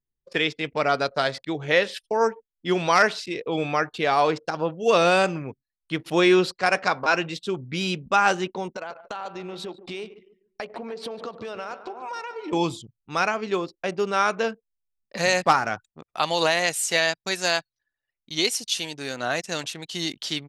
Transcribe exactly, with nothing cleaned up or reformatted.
três temporada atrás que o Rashford e o, Marci o Martial estavam voando, que foi os caras acabaram de subir, base contratado e não sei o quê. Aí começou um campeonato maravilhoso, maravilhoso. Aí do nada, é, para. Amolece, é, pois é. E esse time do United é um time que, que